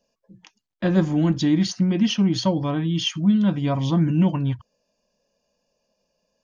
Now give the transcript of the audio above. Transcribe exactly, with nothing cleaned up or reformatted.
Adabu azzayri s timmad-is ur yessaweḍ ara ad yiswi ad yerẓ amennuɣ-nni.